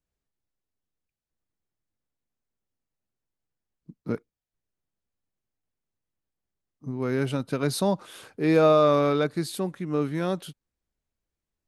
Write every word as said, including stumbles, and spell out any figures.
Ouais. Voyage intéressant. Et euh, la question qui me vient,